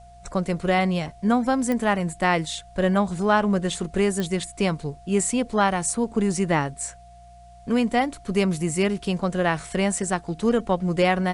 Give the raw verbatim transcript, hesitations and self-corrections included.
contemporânea, não vamos entrar em detalhes, para não revelar uma das surpresas deste templo, e assim apelar à sua curiosidade. No entanto, podemos dizer-lhe que encontrará referências à cultura pop moderna,